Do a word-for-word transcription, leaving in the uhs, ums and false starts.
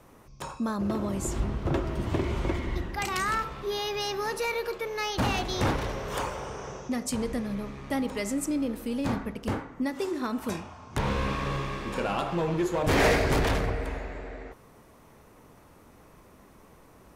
మా అమ్మ వాయిస్. ఇక్కడ ఏవేవో జరుగుతున్నాయి డాడీ. నా చిన్నతనంలో దాని ప్రెజెన్స్ ని నేను ఫీల్ అయినప్పటికీ నథింగ్ హార్మ్ఫుల్. ఇక్కడ ఆత్మ ఉంది స్వామి.